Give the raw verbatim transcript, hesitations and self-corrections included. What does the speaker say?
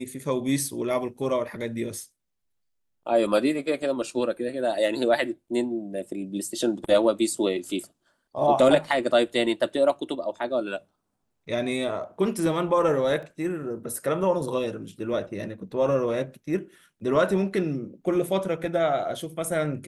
فيفا وبيس ولعب الكوره والحاجات دي بس. ايوه، ما دي دي كده كده مشهوره كده كده يعني، واحد اتنين في البلاي ستيشن بتاع هو بيس والفيفا. اه كنت اقول لك حتى حاجه، طيب تاني انت بتقرا كتب او حاجه ولا لا؟ يعني كنت زمان بقرا روايات كتير، بس الكلام ده وانا صغير مش دلوقتي. يعني كنت بقرا روايات كتير. دلوقتي ممكن كل فتره كده اشوف مثلا